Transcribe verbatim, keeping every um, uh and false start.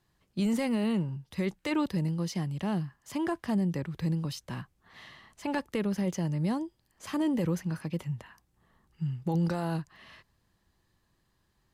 인생은 될 대로 되는 것이 아니라 생각하는 대로 되는 것이다. 생각대로 살지 않으면 사는 대로 생각하게 된다. 음, 뭔가